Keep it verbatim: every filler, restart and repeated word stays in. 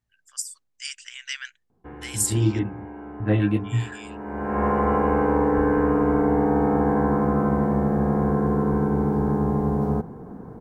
الفاست فود دي تلاقيني دايما دايس زي فيه جدا. جدا زي جدا. يعني.